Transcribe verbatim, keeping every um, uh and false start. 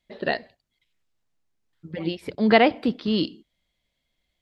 Tre. Bellissimo. Ungaretti chi?